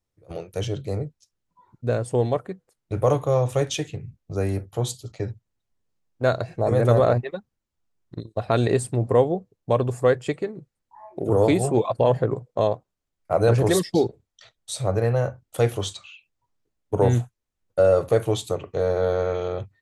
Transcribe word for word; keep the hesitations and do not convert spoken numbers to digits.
بيبقى منتشر جامد. ده سوبر ماركت؟ البركة فرايد تشيكن زي بروست كده. لا احنا سمعت عندنا بقى عنه. هنا محل اسمه برافو، برضه فرايد تشيكن، ورخيص برافو. واسعاره حلوه اه. عندنا مش هتلاقيه بروست. مشهور. بص احنا عندنا هنا فايف روستر. برافو. امم. آه فايف روستر. آه